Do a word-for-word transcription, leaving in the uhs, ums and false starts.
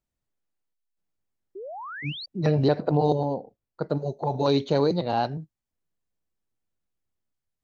Yang dia ketemu ketemu koboi ceweknya kan.